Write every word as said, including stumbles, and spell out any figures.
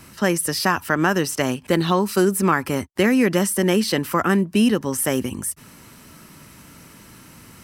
place to shop for Mother's Day than Whole Foods Market. They're your destination for unbeatable savings.